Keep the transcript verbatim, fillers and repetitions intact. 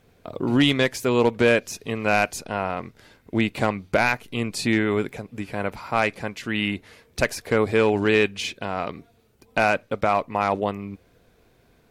uh, remixed a little bit in that um, we come back into the, the kind of high country Texaco Hill Ridge um, at about mile one